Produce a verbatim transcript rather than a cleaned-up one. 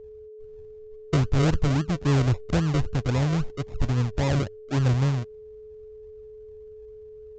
El poder político de los condes catalanes experimentaba un aumento.